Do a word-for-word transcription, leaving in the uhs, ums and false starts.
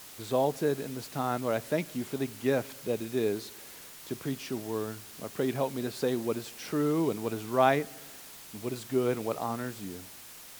exalted in this time. Lord, I thank you for the gift that it is to preach your word. I pray you'd help me to say what is true and what is right and what is good and what honors you.